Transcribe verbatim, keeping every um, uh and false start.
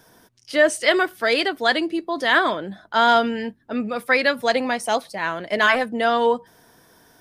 just am afraid of letting people down. Um, I'm afraid of letting myself down, and I have no